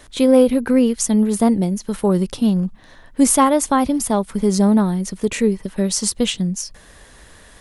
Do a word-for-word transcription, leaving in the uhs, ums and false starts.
She laid her griefs and resentments before the king, who satisfied himself with his own eyes of the truth of her suspicions.